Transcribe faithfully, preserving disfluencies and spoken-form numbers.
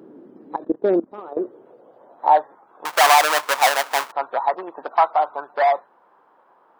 At the same time, as inshallah I don't know if they have a reference from the hadith, the Prophet said,